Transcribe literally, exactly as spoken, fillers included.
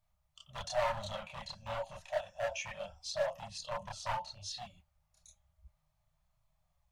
The town is located north of Calipatria, southeast of the Salton Sea.